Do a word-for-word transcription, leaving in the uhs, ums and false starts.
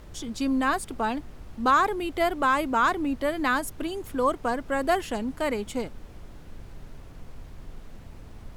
Gymnast પણ બાર metre by બાર મીટરના spring floor પર પ્રદર્શન કરે છે.